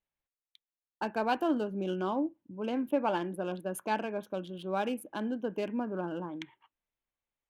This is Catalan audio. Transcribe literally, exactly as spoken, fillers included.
Acabat el dos mil nou, volem fer balanç de les descàrregues que els usuaris han dut a terme durant l'any.